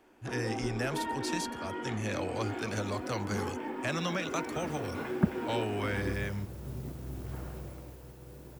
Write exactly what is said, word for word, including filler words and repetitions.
Øh, I en nærmest grotesk retning her over den her lockdown-periode. Han er normalt ret korthåret, og øh,